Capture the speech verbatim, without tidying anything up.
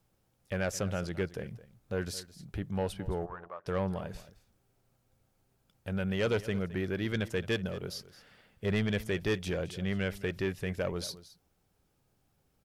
And that's sometimes a good thing. They're just, people, most people are worried about their own life. And then the other thing would be that even if they did notice, and even if they did judge, and even if they did think that was